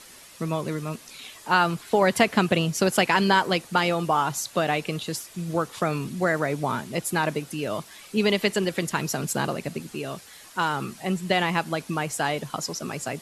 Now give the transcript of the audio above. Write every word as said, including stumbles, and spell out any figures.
remotely remote, um, for a tech company. So it's like, I'm not like my own boss, but I can just work from wherever I want. It's not a big deal. Even if it's in different time zones, it's not like a big deal. Um, and then I have like my side hustles and my side